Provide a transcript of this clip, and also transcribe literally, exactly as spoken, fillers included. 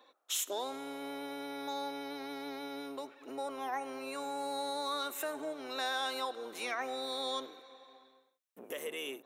صم بكم عمي فهم لا يرجعون. गहरे